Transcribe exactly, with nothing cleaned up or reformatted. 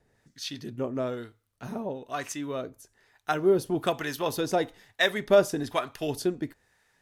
she did not know how I T worked. And we were a small company as well. So it's like every person is quite important because